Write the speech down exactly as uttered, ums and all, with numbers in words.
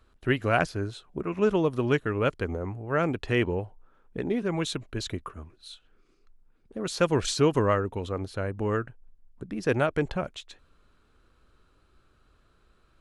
Three glasses, with a little of the liquor left in them, were on the table, and near them were some biscuit crumbs. There were several silver articles on the sideboard, but these had not been touched.